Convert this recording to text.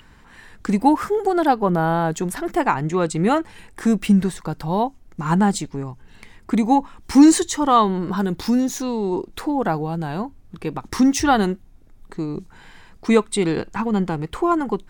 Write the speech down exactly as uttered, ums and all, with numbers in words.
그리고 흥분을 하거나 좀 상태가 안 좋아지면 그 빈도수가 더 많아지고요. 그리고 분수처럼 하는 분수토라고 하나요? 이렇게 막 분출하는 그 구역질을 하고 난 다음에 토하는 것